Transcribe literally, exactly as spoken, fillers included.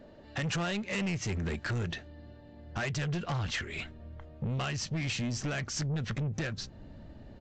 and trying anything they could. I attempted archery. My species lacks significant depth